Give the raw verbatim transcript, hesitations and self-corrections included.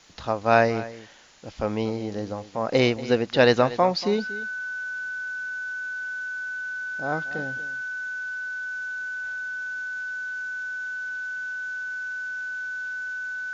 le travail, la famille, les enfants. Et vous avez, tu as les enfants aussi? Ah, ok.